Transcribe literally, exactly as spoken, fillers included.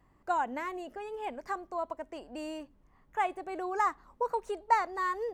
ก่อนหน้านี้ก็ยังเห็นว่าทำตัวปกติดีใครจะไปรู้ล่ะว่าเขาคิดแบบนั้น